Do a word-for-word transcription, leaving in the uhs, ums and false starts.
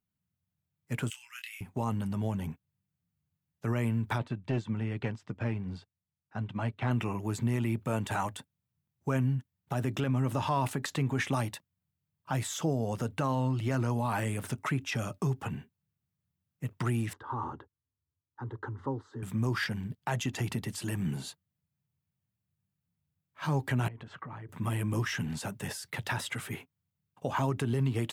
It was already one in the morning. The rain pattered dismally against the panes, and my candle was nearly burnt out, when, by the glimmer of the half-extinguished light, I saw the dull yellow eye of the creature open. It breathed hard, and a convulsive motion agitated its limbs. How can I describe my emotions at this catastrophe, or how delineate